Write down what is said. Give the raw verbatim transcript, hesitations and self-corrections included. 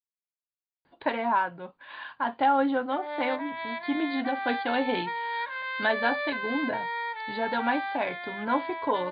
super errado. Até hoje eu não sei em que medida foi que eu errei. Mas a segunda já deu mais certo. Não ficou